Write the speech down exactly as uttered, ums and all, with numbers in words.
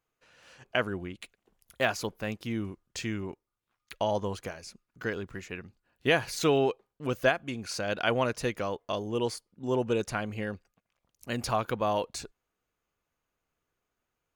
every week. Yeah, so thank you to all those guys. Greatly appreciated. Yeah, so with that being said, I want to take a, a little little bit of time here and talk about